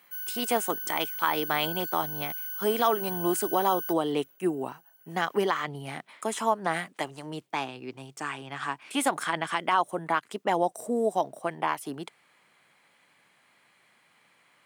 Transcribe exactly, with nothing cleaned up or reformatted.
ที่จะสนใจใครไหมในตอนเนี้ยเฮ้ยเรายังรู้สึกว่าเราตัวเล็กอยู่อะณเวลาเนี้ยก็ชอบนะแต่ยังมีแต่อยู่ในใจนะคะที่สำคัญนะคะดาวคนรักที่แปลว่าคู่ของคนราศีมิถุน